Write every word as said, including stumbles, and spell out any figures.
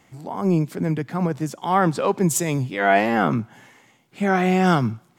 longing for them to come with his arms open, saying, here I am, here I am.